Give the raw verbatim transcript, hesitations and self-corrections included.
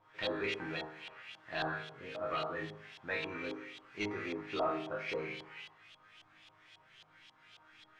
television, uh, about the, making the interview flow, that's all.